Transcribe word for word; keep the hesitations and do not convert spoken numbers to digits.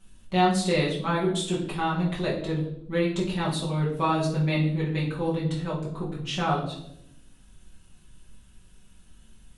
Downstairs, Margaret stood calm and collected, ready to counsel or advise the men who had been called in to help the cook and Charlotte.